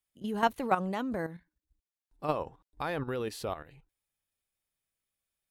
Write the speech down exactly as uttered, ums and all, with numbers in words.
You have the wrong number. Oh, I am really sorry.